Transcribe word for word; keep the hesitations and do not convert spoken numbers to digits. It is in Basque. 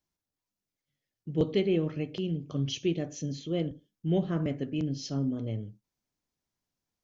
Botere horrekin konspiratzen zuen Mohammed bin Salmanen.